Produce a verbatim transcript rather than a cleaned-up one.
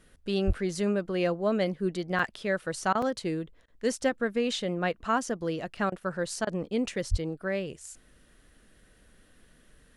Being presumably a woman who did not care for solitude, this deprivation might possibly account for her sudden interest in Grace.